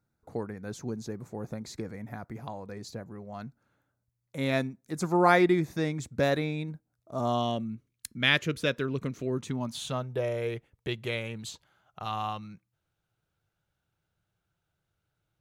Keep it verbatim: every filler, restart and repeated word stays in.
recording this Wednesday before Thanksgiving. Happy holidays to everyone. And it's a variety of things, betting, um, matchups that they're looking forward to on Sunday, big games. Um,